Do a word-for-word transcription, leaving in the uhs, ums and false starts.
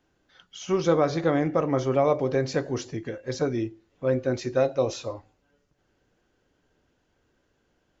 S'usa bàsicament per mesurar la potència acústica, és a dir, la intensitat del so.